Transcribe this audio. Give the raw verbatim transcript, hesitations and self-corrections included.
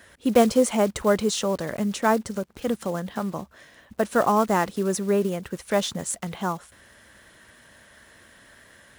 He bent his head toward his shoulder and tried to look pitiful and humble, but for all that he was radiant with freshness and health.